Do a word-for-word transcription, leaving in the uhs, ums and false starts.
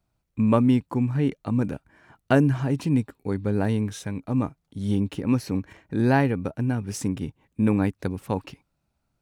ꯃꯃꯤ ꯀꯨꯝꯍꯩ ꯑꯃꯗ ꯑꯟꯍꯥꯢꯖꯤꯅꯤꯛ ꯑꯣꯏꯕ ꯂꯥꯏꯌꯦꯡꯁꯪ ꯑꯃ ꯌꯦꯡꯈꯤ ꯑꯃꯁꯨꯡ ꯂꯥꯏꯔꯕ ꯑꯅꯥꯕꯁꯤꯡꯒꯤ ꯅꯨꯡꯉꯥꯏꯇꯕ ꯐꯥꯎꯈꯤ꯫